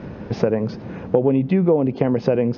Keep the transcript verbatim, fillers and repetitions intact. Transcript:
settings. But when you do go into camera settings,